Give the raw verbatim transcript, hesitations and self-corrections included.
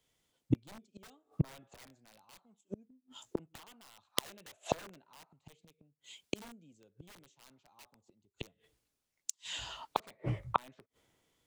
Beginnt ihr, neun pflanzenale Arten zu üben und danach eine der folgenden Artentechniken in diese biomechanische Atmung zu integrieren. Okay, ein